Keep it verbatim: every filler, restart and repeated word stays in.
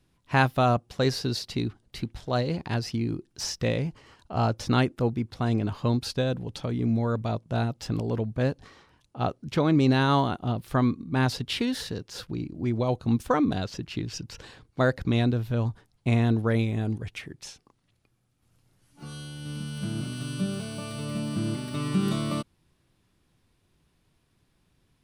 have uh, places to, to play as you stay. Uh, tonight they'll be playing in a homestead. We'll tell you more about that in a little bit. Uh, join me now uh, from Massachusetts. We we welcome from Massachusetts Mark Mandeville and Rayanne Richards.